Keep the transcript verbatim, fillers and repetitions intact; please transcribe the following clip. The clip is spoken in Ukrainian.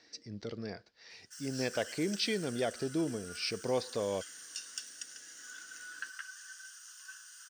інтернет. І не таким чином, як ти думаєш, що просто